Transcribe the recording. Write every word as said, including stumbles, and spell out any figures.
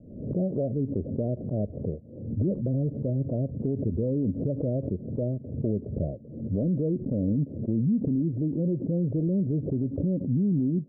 Don't want me for Stack Optical. Get by Stack Optical today and check out the Stack Sports Pack. One great phone where you can easily interchange the lenses to the tint you need